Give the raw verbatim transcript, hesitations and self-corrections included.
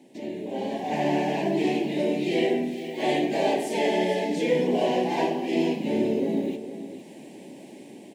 Happy New Year, and God send you a happy New Year.